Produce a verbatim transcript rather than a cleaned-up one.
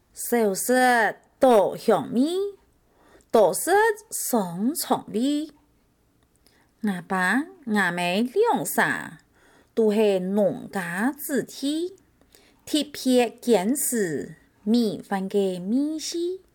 小食多香味，大食双重味。我爸我妹两傻都是农家子弟，特别坚持米饭的米线。